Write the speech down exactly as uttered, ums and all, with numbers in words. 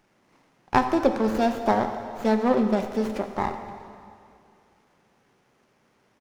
After the process started, several investors dropped out.